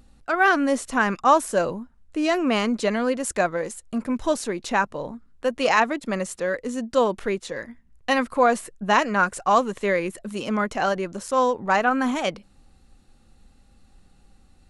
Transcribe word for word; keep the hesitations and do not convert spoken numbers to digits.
Around this time also, the young man generally discovers in compulsory chapel that the average minister is a dull preacher. And of course, that knocks all the theories of the immortality of the soul right on the head.